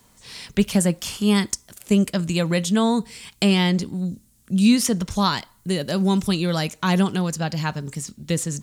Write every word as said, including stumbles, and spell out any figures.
because I can't think of the original. And you said the plot. The, at one point you were like, I don't know what's about to happen because this is